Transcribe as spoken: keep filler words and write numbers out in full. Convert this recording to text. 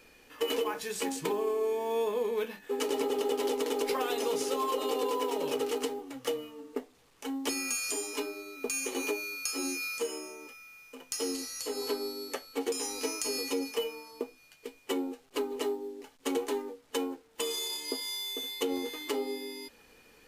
Watch us explode. Triangle solo.